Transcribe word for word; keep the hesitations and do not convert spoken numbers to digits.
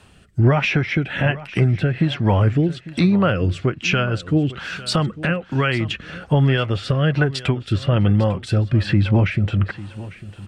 Russia should hack into his rivals' emails, which uh, has caused some outrage on the other side. Let's talk to Simon Marks, L B C's Washington.